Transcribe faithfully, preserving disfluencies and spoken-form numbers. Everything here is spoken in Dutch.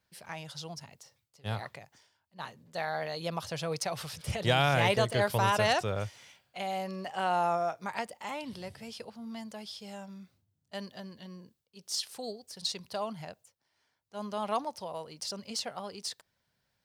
aan je gezondheid te ja. werken. Nou, daar, jij mag er zoiets over vertellen. Ja, jij ik, dat ik ervaren hebt. Uh... En, uh, maar uiteindelijk, weet je, op het moment dat je um, een, een, een iets voelt, een symptoom hebt, dan, dan rammelt er al iets. Dan is er al iets